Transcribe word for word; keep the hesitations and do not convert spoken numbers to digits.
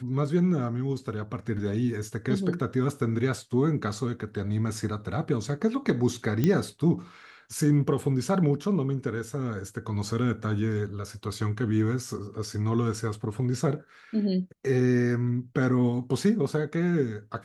más bien a mí me gustaría partir de ahí, este, ¿qué Ujú. expectativas tendrías tú en caso de que te animes a ir a terapia? O sea, ¿qué es lo que buscarías tú? Sin profundizar mucho, no me interesa este, conocer a detalle la situación que vives, eh, si no lo deseas profundizar. Ujú. Em, pero, pues sí, o sea, ¿qué, a